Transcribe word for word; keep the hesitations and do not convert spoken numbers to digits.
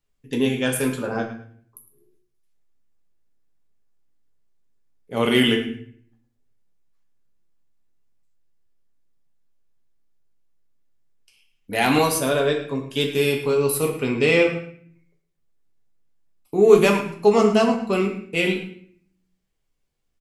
Tenía que quedarse dentro de la nave. Es horrible. Veamos ahora a ver con qué te puedo sorprender. Uy, veamos cómo andamos con el